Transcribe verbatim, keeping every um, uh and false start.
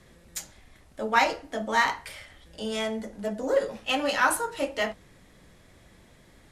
the white, the black, and the blue. And we also picked up